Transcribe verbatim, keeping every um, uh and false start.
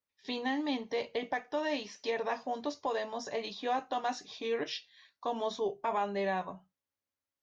Finalmente, el pacto de izquierda Juntos Podemos eligió a Thomas Hirsch como su abanderado.